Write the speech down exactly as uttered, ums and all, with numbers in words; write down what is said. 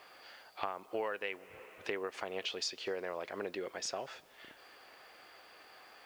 um, or they they were financially secure and they were like, I'm going to do it myself.